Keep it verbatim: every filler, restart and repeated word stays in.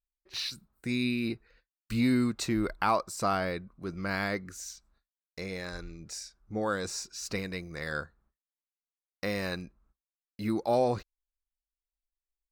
the view to outside with Mags and Morris standing there, and you all